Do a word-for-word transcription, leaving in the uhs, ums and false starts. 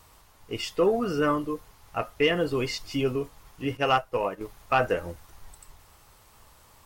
Estou usando apenas o estilo de relatório padrão.